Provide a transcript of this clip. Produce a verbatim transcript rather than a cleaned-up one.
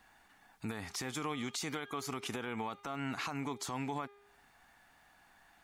네, 제주로 유치될 것으로 기대를 모았던 한국 정보화